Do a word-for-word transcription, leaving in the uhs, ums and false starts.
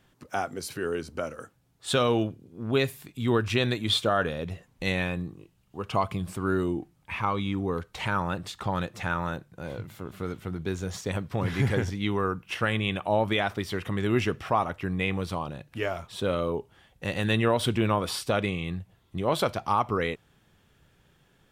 atmosphere is better. So with your gin that you started, and we're talking through how you were talent, calling it talent uh, for, for the, from the business standpoint, because you were training all the athletes that were coming. There was your product, your name was on it. Yeah. So, and, and then you're also doing all the studying, and you also have to operate.